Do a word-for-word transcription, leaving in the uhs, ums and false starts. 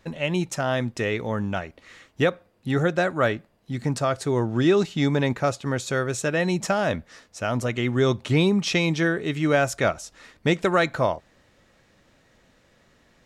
any time, day or night. Yep, you heard that right. You can talk to a real human in customer service at any time. Sounds like a real game changer if you ask us. Make the right call.